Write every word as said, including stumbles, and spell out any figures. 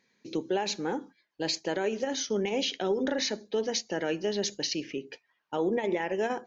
Al citoplasma, l'esteroide s'uneix a un receptor d'esteroides específic, a una llarga